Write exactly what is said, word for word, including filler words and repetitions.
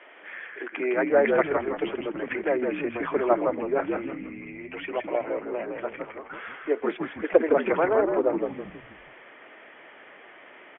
el que haya estacionamientos en doble fila y se mejore la movilidad y nos iba para el tráfico. Bien, pues esta misma semana podamos.